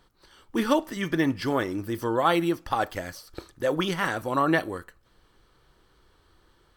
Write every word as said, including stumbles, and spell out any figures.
We hope that you've been enjoying the variety of podcasts that we have on our network.